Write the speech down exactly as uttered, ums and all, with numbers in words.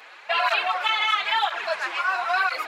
Tiro, caralho!